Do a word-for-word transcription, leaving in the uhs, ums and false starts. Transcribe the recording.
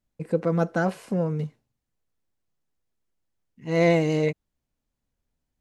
Fica pra matar a fome. É,